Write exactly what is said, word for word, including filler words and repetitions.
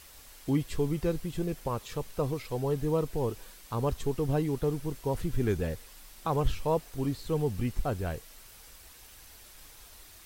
ওই ছবিটার পিছনে পাঁচ সপ্তাহ সময় দেওয়ার পর আমার ছোট ভাই ওটার উপর কফি ফেলে দেয়। আমার সব পরিশ্রমও বৃথা যায়।